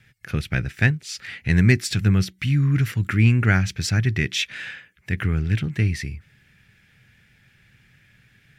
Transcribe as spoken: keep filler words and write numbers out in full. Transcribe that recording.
Close by the fence, in the midst of the most beautiful green grass beside a ditch, there grew a little daisy.